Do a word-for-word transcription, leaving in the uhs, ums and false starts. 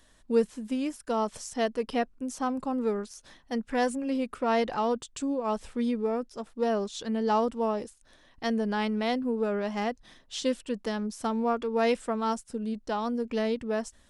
With these Goths had the captain some converse, and presently he cried out two or three words of Welsh in a loud voice, and the nine men who were ahead shifted them somewhat away from us to lead down the glade west